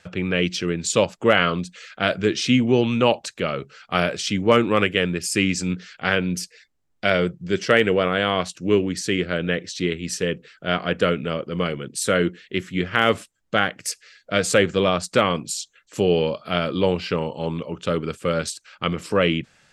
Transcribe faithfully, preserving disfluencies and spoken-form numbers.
nature in soft ground, uh, that she will not go. Uh, she won't run again this season. And Uh, the trainer, when I asked, will we see her next year? He said, uh, I don't know at the moment. So if you have backed uh, Save the Last Dance for uh, Longchamp on October the first, I'm afraid